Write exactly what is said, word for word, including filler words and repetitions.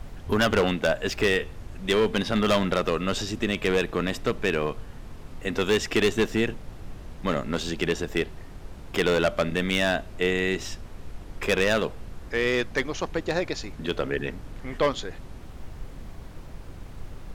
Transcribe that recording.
Una pregunta, es que llevo pensándola un rato, no sé si tiene que ver con esto, pero entonces quieres decir, bueno, no sé si quieres decir que lo de la pandemia es creado. Eh, tengo sospechas de que sí. Yo también, ¿eh? Entonces,